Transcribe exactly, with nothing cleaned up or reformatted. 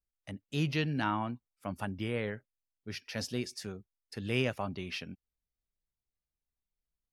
an agent noun from fundeer, which translates to to lay a foundation.